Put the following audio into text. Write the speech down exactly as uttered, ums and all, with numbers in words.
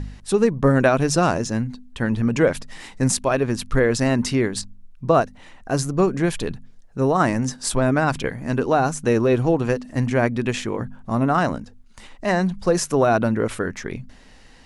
So they burned out his eyes and turned him adrift, in spite of his prayers and tears. But, as the boat drifted, the lions swam after, and at last they laid hold of it and dragged it ashore on an island, and placed the lad under a fir tree.